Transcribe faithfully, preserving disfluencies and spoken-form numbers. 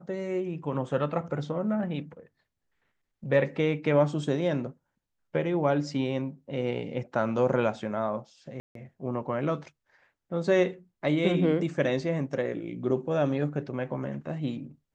y conocer a otras personas y pues ver qué, qué va sucediendo. Pero igual siguen eh, estando relacionados eh, uno con el otro. Entonces, ahí hay uh-huh. diferencias entre el grupo de amigos que tú me comentas y